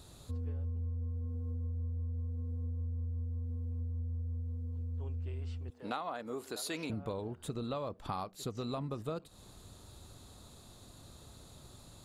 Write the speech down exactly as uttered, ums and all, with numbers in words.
werden. Now I move the singing bowl to the lower parts of the lumber vertebrae.